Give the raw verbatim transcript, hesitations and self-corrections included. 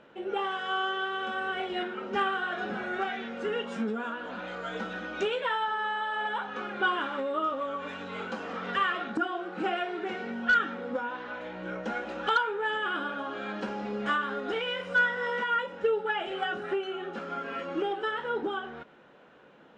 And I am not afraid to try. It on my own. I don't care if I'm right or wrong. I live my life the way I feel, no matter what.